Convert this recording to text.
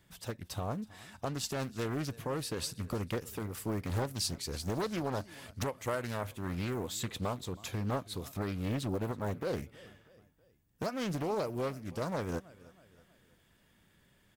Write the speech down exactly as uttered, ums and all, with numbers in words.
Take your time. Understand that there is a process that you've got to get through before you can have the success. Now, whether you want to drop trading after a year or six months or two months or three years or whatever it may be, that means that all that work that you've done over that